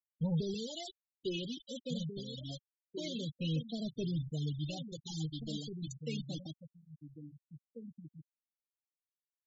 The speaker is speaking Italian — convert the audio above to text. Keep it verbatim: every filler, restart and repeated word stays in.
Dolore, peri e perdere. Quello che caratterizza le diverse fasi dell'assistenza al paziente